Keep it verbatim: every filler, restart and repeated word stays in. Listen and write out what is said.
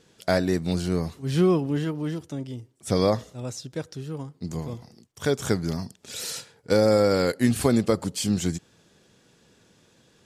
Allez, bonjour. Bonjour, bonjour, bonjour Tanguy. Ça va? Ça va super toujours. Hein. Bon, bon, très très bien. Euh, une fois n'est pas coutume, je dis